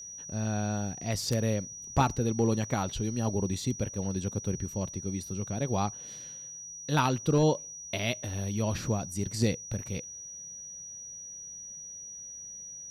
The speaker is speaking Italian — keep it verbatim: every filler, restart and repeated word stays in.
eh, essere parte del Bologna Calcio. Io mi auguro di sì, perché è uno dei giocatori più forti che ho visto giocare qua. L'altro è eh, Joshua Zirkzee, perché